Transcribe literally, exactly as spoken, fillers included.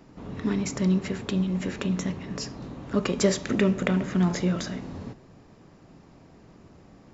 Mine is turning fifteen in fifteen seconds. Okay, just put, don't put down the phone, I'll see you outside.